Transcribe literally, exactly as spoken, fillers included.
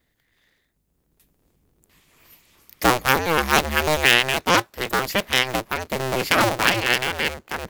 Câu hỏi hai mươi hai nè, Tết thì con xếp hàng được khoảng chừng mười sáu mười bảy ngày nữa nè,